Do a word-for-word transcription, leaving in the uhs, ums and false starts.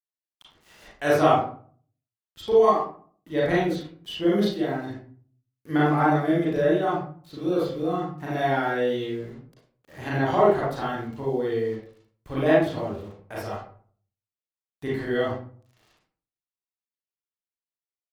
Altså, stor japansk svømmestjerne. Man regner med medaljer, så videre, så videre. Han er, øh, han er holdkaptajn på, øh, på landsholdet. Altså, det kører.